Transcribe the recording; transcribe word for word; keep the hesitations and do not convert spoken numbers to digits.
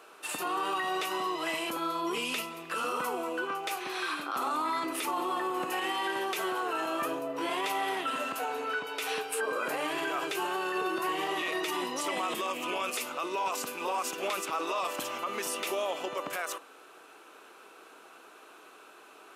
I lost and lost ones I loved. I miss you all, hope I pass